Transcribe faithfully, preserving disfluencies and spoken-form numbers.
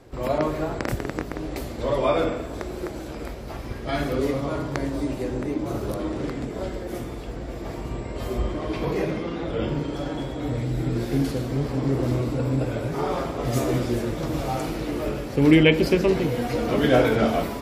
So would you like to say something?